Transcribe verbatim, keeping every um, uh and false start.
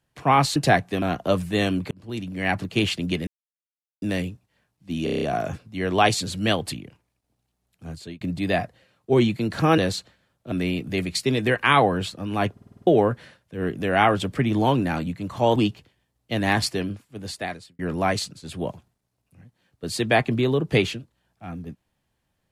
protect them uh, of them completing your application and getting the the uh, your license mailed to you. Uh, so you can do that, or you can contact us. Um, they they've extended their hours, unlike before. Their their hours are pretty long now. You can call a week and ask them for the status of your license as well. Right? But sit back and be a little patient. Um,